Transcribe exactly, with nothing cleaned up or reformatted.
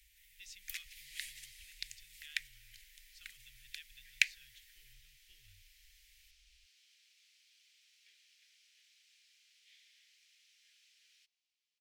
Disembarking women were clinging to the gangway. Some of them had evidently surged forward and fallen.